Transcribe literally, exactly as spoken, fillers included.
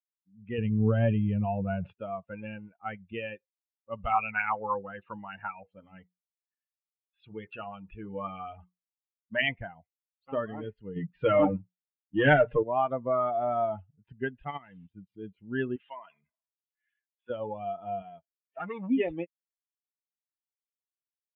getting ready and all that stuff. And then I get about an hour away from my house and I switch on to uh, Mancow starting right. this week. So, yeah, it's a lot of, uh, uh, it's a good times. It's, it's really fun. So, uh, uh, I mean, yeah, man.